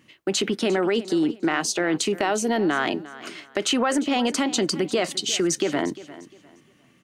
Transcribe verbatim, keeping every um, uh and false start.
when she became a Reiki master in two thousand nine, but she wasn't paying attention to the gift she was given.